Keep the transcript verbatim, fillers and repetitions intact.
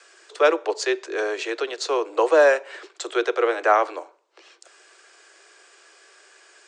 softwaru pocit, že je to něco nové, co tu je teprve nedávno.